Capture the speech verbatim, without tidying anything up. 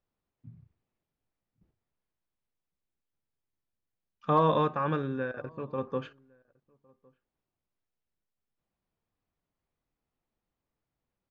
اه اه اتعمل آه، ألفين وتلتاشر.